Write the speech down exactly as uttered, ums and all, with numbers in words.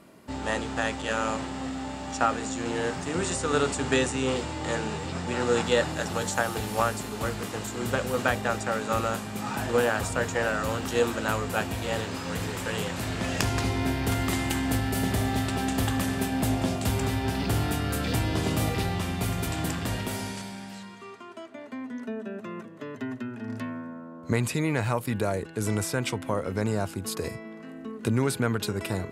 Manny Pacquiao, Chavez Junior He was just a little too busy, and we didn't really get as much time as we wanted to, to work with him. So we went back down to Arizona. We went and started training at our own gym, but now we're back again and working with Freddie again. Maintaining a healthy diet is an essential part of any athlete's day. The newest member to the camp,